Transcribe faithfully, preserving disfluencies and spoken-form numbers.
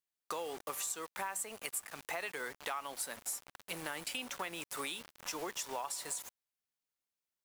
goal of surpassing its competitor Donaldson's. In nineteen twenty-three, George lost his